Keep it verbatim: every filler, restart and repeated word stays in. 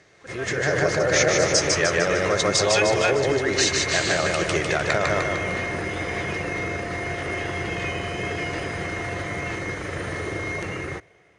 Future have our show notes. If you have any other questions, always reach at malachi cave dot com.